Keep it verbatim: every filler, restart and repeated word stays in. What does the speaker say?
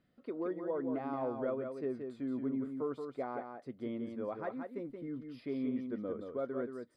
Look at where you are now relative to when you first got to Gainesville. How do you think you've changed the most, whether it's